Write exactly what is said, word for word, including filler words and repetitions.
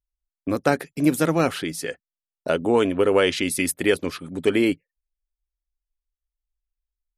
но так и не взорвавшиеся. Огонь, вырывающийся из треснувших бутылей,